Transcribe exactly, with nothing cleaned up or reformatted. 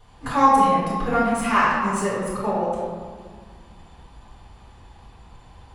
called to him to put on his hat, as it was cold.